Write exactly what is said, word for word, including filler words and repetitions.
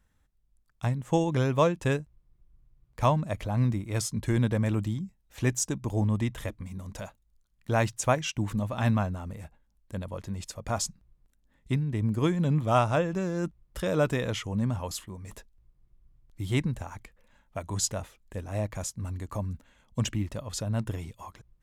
Ein Vogel wollte. Kaum erklangen die ersten Töne der Melodie, flitzte Bruno die Treppen hinunter. Gleich zwei Stufen auf einmal nahm er, denn er wollte nichts verpassen. In dem grünen Walde trällerte er schon im Hausflur mit. Wie jeden Tag war Gustav, der Leierkastenmann, gekommen und spielte auf seiner Drehorgel.